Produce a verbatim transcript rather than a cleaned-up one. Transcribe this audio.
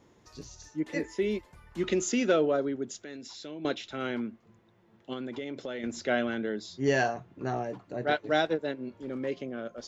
Just you can it, see you can see though why we would spend so much time on the gameplay in Skylanders. Yeah, no, I, I ra- rather than you know making a, a